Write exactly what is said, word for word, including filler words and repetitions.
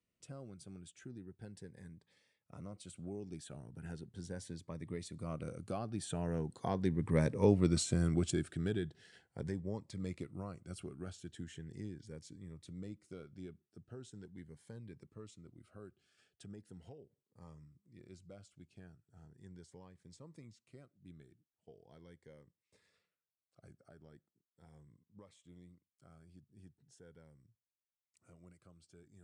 tell when someone is truly repentant and uh, not just worldly sorrow, but has it possesses by the grace of God a, a godly sorrow, godly regret over the sin which they've committed. Uh, they want to make it right. That's what restitution is. That's, you know, to make the the the person that we've offended, the person that we've hurt, to make them whole um, as best we can uh, in this life. And some things can't be made whole. I like uh, I I like um, Rushdoony. Uh, he he said um, uh, when it comes to you know.